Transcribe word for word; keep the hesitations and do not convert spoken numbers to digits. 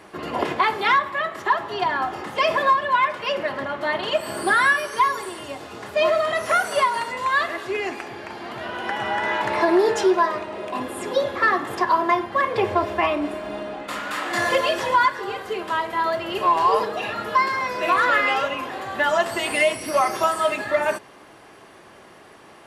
And now from Tokyo, say hello to our favorite little bunny, My Melody. Say hello to Tokyo, everyone. There she is. Konnichiwa, and sweet hugs to all my wonderful friends. Konnichiwa to you too, My Melody. Aww. Bye. Thanks, My Melody. Now let's say good day to our fun-loving frogs.